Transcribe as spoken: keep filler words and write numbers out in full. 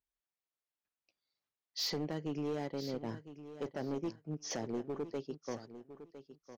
Sendagilearenera eta Medikuntza Liburutegiko